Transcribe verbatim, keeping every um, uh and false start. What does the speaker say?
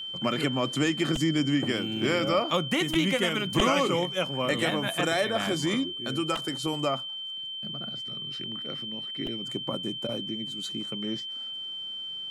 Maar ik heb hem al twee keer gezien dit weekend. Mm. Ja, toch? Oh, dit, dit weekend, weekend hebben we natuurlijk Broer, echt waar. Ik heb hem vrijdag gezien. En toen dacht ik zondag... Ja, maar nou, misschien moet ik even nog een keer... Want ik heb een paar detaildingetjes misschien gemist.